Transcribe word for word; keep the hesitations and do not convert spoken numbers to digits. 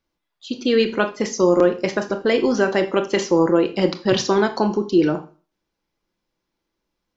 Ĉi tiuj procesoroj estas la plej uzataj procesoroj en persona komputilo.